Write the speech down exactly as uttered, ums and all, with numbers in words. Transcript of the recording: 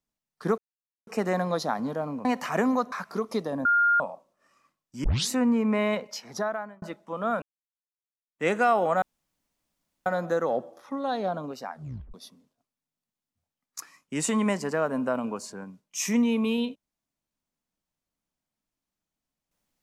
그렇게 되는 것이 아니라는 겁니다. 다른 것 다 그렇게 되는 거예요. 예수님의 제자라는 직분은 내가 원하는 대로 어플라이하는 것이 아닌 것입니다. 예수님의 제자가 된다는 것은 주님이